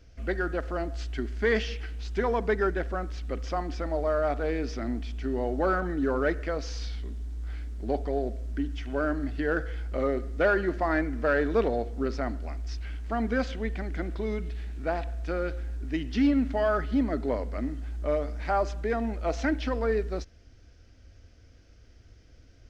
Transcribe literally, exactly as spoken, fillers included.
Bigger difference to fish, still a bigger difference, but some similarities, and to a worm, Eurachus, local beach worm here, uh, there you find very little resemblance. From this we can conclude that uh, the gene for hemoglobin uh, has been essentially the